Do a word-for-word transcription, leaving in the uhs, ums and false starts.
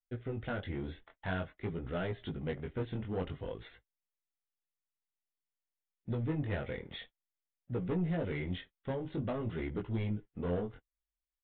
different plateaus have given rise to the magnificent waterfalls. The Vindhya Range. The Vindhya Range forms a boundary between North,